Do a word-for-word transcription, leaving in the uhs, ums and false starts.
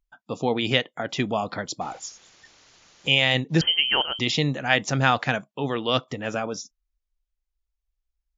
before we hit our two wildcard spots. And this addition that I had somehow kind of overlooked, and as I was